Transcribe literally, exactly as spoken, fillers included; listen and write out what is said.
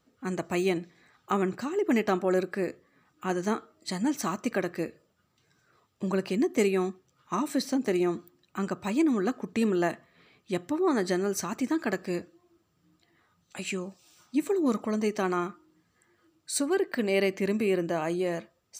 அந்த பையன் அவன் காலி பண்ணிட்டான் போல இருக்கு. அதுதான் ஜன்னல் சாத்தி கிடக்கு. உங்களுக்கு என்ன தெரியும்? ஆஃபீஸ் தான் தெரியும். அங்கே பையனும் இல்லை குட்டியும் இல்லை. எப்பவும் அந்த ஜன்னல் சாத்தி தான் கிடக்கு. ஐயோ, இவ்வளோ ஒரு குழந்தை தானா? சுவருக்கு நேரே திரும்பி இருந்த ஐயர்